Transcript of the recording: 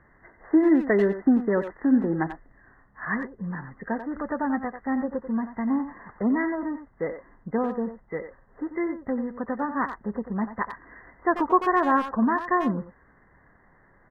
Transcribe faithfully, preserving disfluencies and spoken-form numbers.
シーンという神経を包んでいます。はい、今難しい言葉がたくさん出てきましたね。エナメル質、上下質、翡髄という言葉が出てきました。さあ、ここからは細かい